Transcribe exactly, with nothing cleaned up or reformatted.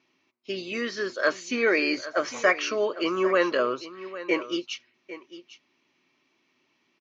He uses a series of sexual innuendos in each in each